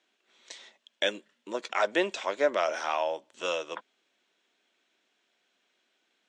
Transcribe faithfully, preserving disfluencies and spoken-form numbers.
And look, I've been talking about how the the